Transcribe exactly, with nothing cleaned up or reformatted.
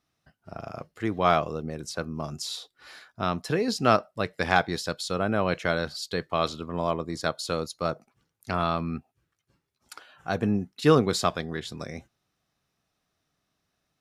Uh, pretty wild. I made it seven months. Um, today is not like the happiest episode. I know I try to stay positive in a lot of these episodes, but um, I've been dealing with something recently.